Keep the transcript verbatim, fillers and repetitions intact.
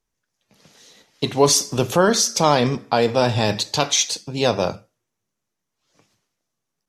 It was the first time either had touched the other.